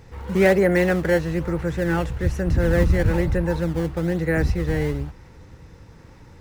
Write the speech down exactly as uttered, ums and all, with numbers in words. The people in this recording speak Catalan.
Diàriament, empreses i professionals presten serveis i realitzen desenvolupaments gràcies a ell.